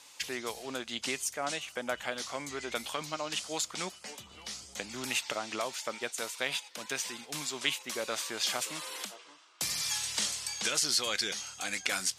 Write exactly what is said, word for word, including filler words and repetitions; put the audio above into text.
Schläge, ohne die geht's gar nicht. Wenn da keine kommen würde, dann träumt man auch nicht groß genug. Wenn du nicht dran glaubst, dann jetzt erst recht. Und deswegen umso wichtiger, dass wir es schaffen. Das ist heute eine ganz